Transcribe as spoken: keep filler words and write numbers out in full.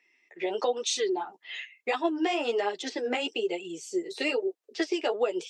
人工智能，然后 may 呢就是 maybe 的意思，所以我这是一个问题，